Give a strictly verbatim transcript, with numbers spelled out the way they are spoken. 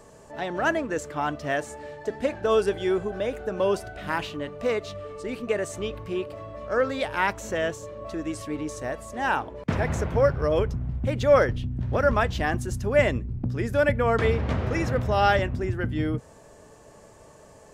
I am running this contest to pick those of you who make the most passionate pitch so you can get a sneak peek, early access to these three D sets now. Tech support wrote, "Hey George, what are my chances to win? Please don't ignore me, please reply, and please review."